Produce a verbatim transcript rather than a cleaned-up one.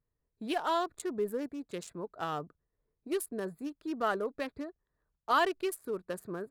یہِ آب چھُ بِذٲتی چشمُک آب یُس نزدیٖکی بالَو پٮ۪ٹھٕ آرٕ کِس صوٗرتس منٛز